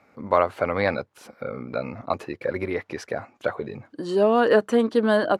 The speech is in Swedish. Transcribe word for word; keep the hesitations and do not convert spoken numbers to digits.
bara fenomenet, den antika eller grekiska tragedin? Ja, jag tänker mig att